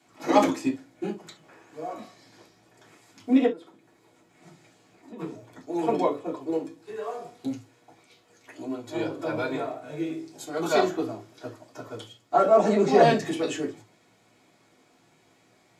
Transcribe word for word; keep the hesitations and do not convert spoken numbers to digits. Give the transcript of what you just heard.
Apa sih? Hmm? Ini dia. خل بوك خل خل كده اه ومن تي تعباني اسمع بس ايش كذا تكفى انا راح اجيب لك شيء انت كش بعد شوي